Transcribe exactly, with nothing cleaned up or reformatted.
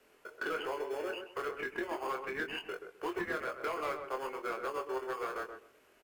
quyosh olib borish bir sistema holatiga tushdi. Bu degani davlat tomonidan, davlat organlari